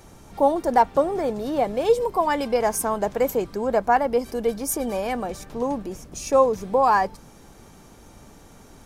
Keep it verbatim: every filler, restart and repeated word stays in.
conta da pandemia, mesmo com a liberação da prefeitura para abertura de cinemas, clubes, shows, boates